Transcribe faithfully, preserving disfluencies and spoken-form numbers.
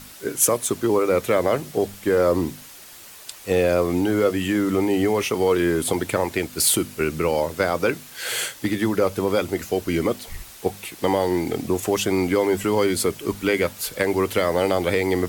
Sats upp i år där jag tränar. Och eh, eh, nu över jul och nyår så var det ju som bekant inte superbra väder. Vilket gjorde att det var väldigt mycket folk på gymmet. Och när man då får sin, jag och min fru har ju så ett upplägg att en går och tränar, den andra hänger med